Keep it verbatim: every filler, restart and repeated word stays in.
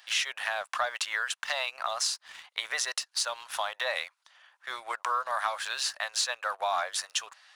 should have privateers paying us a visit some fine day, who would burn our houses and send our wives and children